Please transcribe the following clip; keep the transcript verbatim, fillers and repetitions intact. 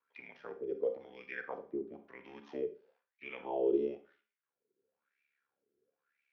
Ottimo, saluto ottimo vuol dire cosa più più produci, più lavori.